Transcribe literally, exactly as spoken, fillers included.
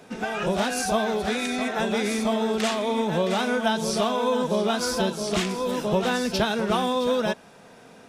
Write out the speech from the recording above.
هو الساقی علی مولا هو الرزاق هو الصدیق هو الکرار